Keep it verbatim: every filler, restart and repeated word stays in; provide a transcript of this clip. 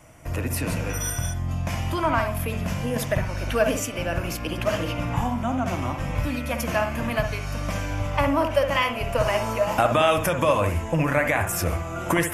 È delizioso, vero? Tu non hai un figlio. Io speravo che tu avessi dei valori spirituali. Oh, no, no, no, no. Tu gli piaci tanto, me l'ha detto. È molto trendy il tuo vecchio, eh? About a Boy, un ragazzo. Questo